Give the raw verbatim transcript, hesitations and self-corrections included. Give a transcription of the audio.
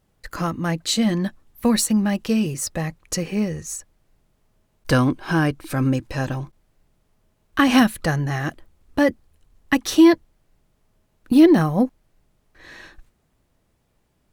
caught my chin, forcing my gaze back to his. "Don't hide from me, Petal." "I have done that, but I can't, you know."